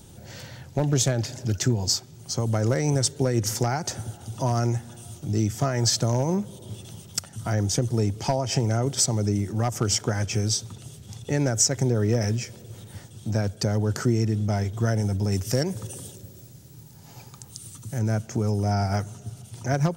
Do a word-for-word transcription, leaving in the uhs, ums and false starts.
one percent the tools. So by laying this blade flat on the fine stone, I am simply polishing out some of the rougher scratches in that secondary edge that uh, were created by grinding the blade thin. And that will uh, that help